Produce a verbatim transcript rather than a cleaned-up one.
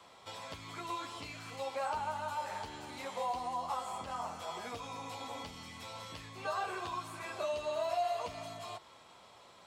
В глухих лугах его остановлю, нарву цветов.